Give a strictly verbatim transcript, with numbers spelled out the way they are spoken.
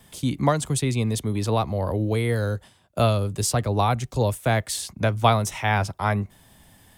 he, Martin Scorsese in this movie is a lot more aware of the psychological effects that violence has on